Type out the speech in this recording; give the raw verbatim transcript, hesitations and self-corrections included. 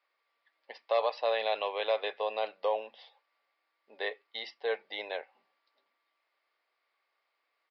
Está basada en la novela de Donald Downes, The Easter Dinner.